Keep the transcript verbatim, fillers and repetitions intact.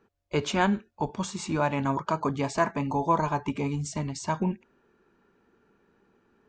Etxean oposizioaren aurkako jazarpen gogorragatik egin zen ezagun.